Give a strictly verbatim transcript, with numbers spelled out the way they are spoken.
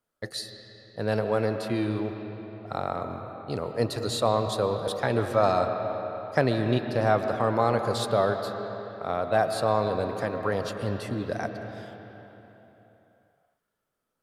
and then it went into, um, you know, into the song. So it's kind of, uh, kind of unique to have the harmonica start uh, that song and then kind of branch into that.